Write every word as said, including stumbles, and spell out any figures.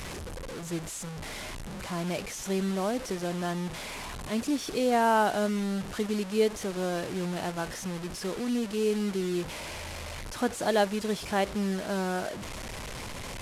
sitzen. Keine extremen Leute, sondern eigentlich eher ähm, privilegiertere junge Erwachsene, die zur Uni gehen, die trotz aller Widrigkeiten äh,